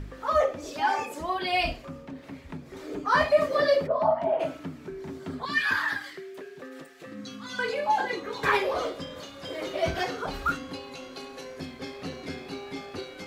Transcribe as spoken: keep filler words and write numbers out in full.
Oh, jeez. Yeah, it's rolling. I didn't want to go in. Oh, oh you want to go in.